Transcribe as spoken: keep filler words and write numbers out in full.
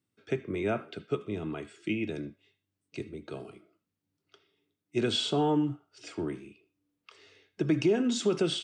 pick me up, to put me on my feet and get me going. It is Psalm three that begins with a